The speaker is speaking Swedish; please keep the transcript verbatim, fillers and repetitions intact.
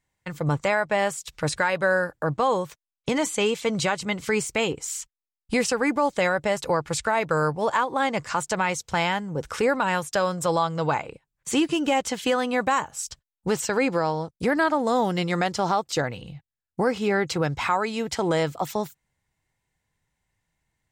And from a therapist, prescriber, or both, in a safe and judgment-free space. Your Cerebral therapist or prescriber will outline a customized plan with clear milestones along the way, so you can get to feeling your best. With Cerebral, you're not alone in your mental health journey. We're here to empower you to live a full